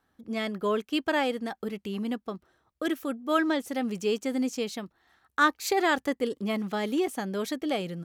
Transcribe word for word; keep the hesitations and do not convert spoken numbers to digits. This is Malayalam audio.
ഞാൻ ഗോൾകീപ്പറായിരുന്ന ഒരു ടീമിനൊപ്പം ഒരു ഫുട്ബോൾ മത്സരം വിജയിച്ചതിന് ശേഷം അക്ഷരാർത്ഥത്തിൽ ഞാൻ വലിയ സന്തോഷത്തിലായിരുന്നു.